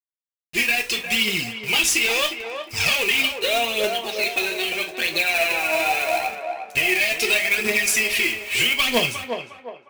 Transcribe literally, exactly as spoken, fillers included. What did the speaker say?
Direto de Maceió, Rauli. Eu não consegui fazer nenhum jogo pegar. Direto da Grande Recife, Júlio Barbosa.